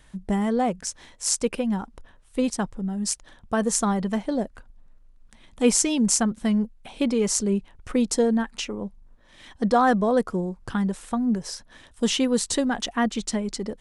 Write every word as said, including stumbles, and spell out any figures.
bare legs sticking up, feet uppermost, by the side of a hillock. They seemed something hideously preternatural, a diabolical kind of fungus, for she was too much agitated